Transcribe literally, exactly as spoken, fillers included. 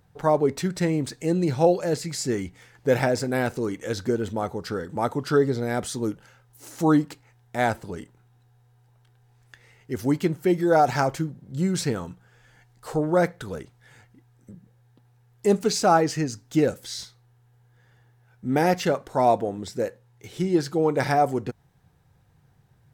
Probably two teams in the whole S E C that has an athlete as good as Michael Trigg. Michael Trigg is an absolute freak athlete. If we can figure out how to use him correctly, emphasize his gifts, matchup problems that he is going to have with